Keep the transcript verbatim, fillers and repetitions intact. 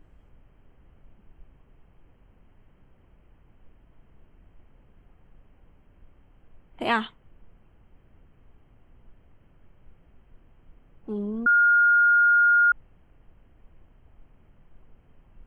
Thế à? Ừ.